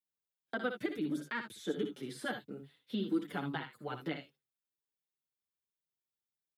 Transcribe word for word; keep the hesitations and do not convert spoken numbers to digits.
But Pippi was absolutely certain he would come back one day.